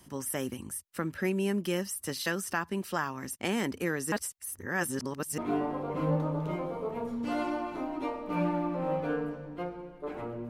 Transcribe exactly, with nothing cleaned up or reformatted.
savings, from premium gifts to show-stopping flowers and irresistible.